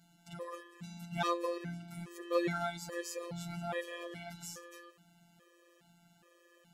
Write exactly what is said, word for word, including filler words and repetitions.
Download and familiarize ourselves with dynamics.